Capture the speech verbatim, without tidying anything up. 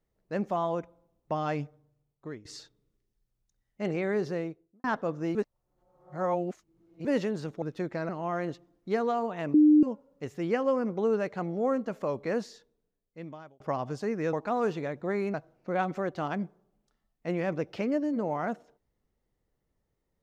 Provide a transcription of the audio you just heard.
then followed by Greece. And here is a map of the divisions of the two kind of orange, yellow, and blue. It's the yellow and blue that come more into focus in Bible prophecy. The other colors, you got green, forgotten for a time. And you have the king of the north,